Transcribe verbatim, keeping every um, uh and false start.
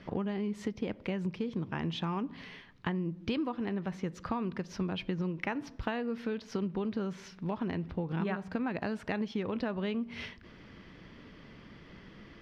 oder in die City App Gelsenkirchen reinschauen. An dem Wochenende, was jetzt kommt, gibt es zum Beispiel so ein ganz prall gefülltes und buntes Wochenendprogramm. Ja. Das können wir alles gar nicht hier unterbringen.